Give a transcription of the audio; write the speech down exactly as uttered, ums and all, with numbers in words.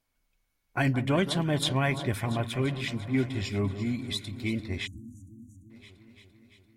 Ein bedeutsamer Zweig der pharmazeutischen Biotechnologie ist die Gentechnik.